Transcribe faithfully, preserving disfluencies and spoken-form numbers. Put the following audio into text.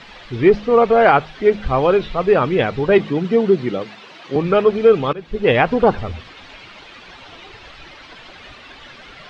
রেস্তোরাঁটায় আজকের খাবারের স্বাদে আমি এতটাই চমকে উঠেছিলাম, অন্যান্য দিনের মানের থেকে এতটা খারাপ।